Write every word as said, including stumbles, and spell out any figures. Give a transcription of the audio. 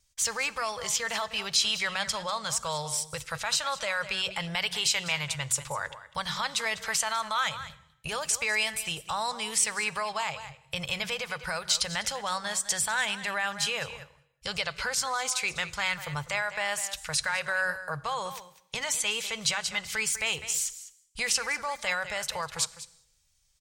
Cerebral is here to help you achieve your mental wellness goals with professional therapy and medication management support. one hundred percent online. You'll experience the all-new Cerebral Way, an innovative approach to mental wellness designed around you. You'll get a personalized treatment plan from a therapist, prescriber, or both in a safe and judgment-free space. Your Cerebral therapist or prescriber